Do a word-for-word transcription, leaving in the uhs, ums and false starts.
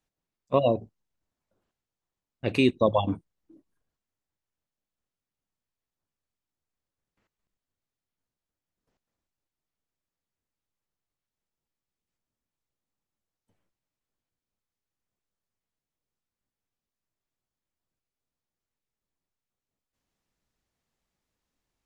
اه، اكيد طبعا.